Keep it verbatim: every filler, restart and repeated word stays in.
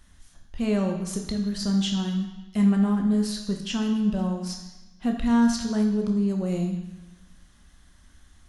pale with September sunshine and monotonous with chiming bells, had passed languidly away.